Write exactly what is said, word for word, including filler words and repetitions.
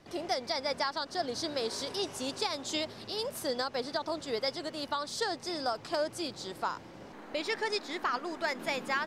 停等站，再加上这里是美食一级战区，因此呢，北市交通局也在这个地方设置了科技执法。北市科技执法路段再加